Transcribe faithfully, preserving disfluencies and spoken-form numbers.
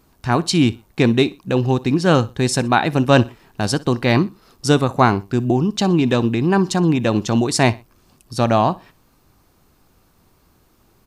tháo chì, kiểm định, đồng hồ tính giờ, thuê sân bãi vân vân là rất tốn kém, rơi vào khoảng từ bốn trăm nghìn đồng đến năm trăm nghìn đồng cho mỗi xe. Do đó,